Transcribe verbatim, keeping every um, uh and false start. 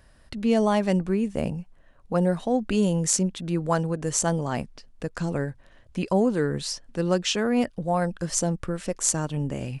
to be alive and breathing, when her whole being seemed to be one with the sunlight, the color, the odors, the luxuriant warmth of some perfect Saturn day.